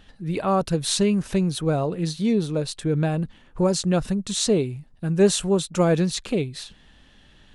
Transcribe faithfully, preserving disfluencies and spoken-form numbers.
the art of saying things well is useless to a man who has nothing to say, and this was Dryden's case.